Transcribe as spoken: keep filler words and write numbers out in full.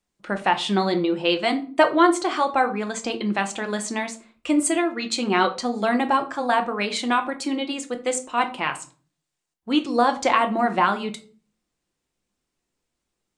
professional in New Haven that wants to help our real estate investor listeners, consider reaching out to learn about collaboration opportunities with this podcast. We'd love to add more value to